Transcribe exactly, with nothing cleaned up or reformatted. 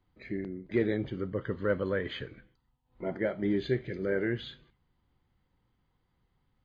to get into the book of Revelation. I've got music and letters.